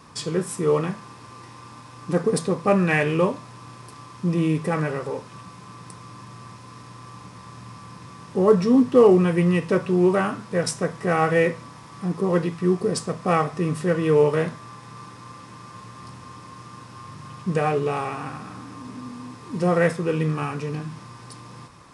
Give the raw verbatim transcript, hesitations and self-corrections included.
selezione da questo pannello di Camera Raw. Ho aggiunto una vignettatura per staccare ancora di più questa parte inferiore dalla, dal resto dell'immagine.